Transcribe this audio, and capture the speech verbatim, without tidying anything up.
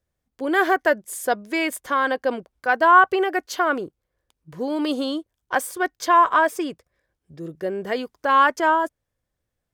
पुनः तत् सब्वे-स्थानकं कदापि न गच्छामि। भूमिः अस्वच्छा आसीत्, दुर्गन्धयुक्ता च।